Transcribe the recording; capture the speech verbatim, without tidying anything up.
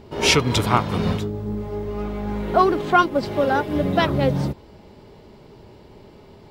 shouldn't have happened. Oh, the front was full up and the back had